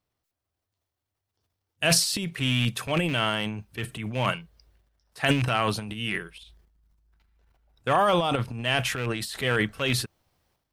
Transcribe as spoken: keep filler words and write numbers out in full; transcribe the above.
S C P twenty-nine fifty-one, ten thousand years. There are a lot of naturally scary places